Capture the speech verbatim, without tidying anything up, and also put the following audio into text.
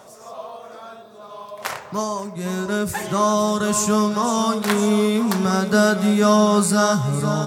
ما گرفتار شماییم، مدد یا زهرا.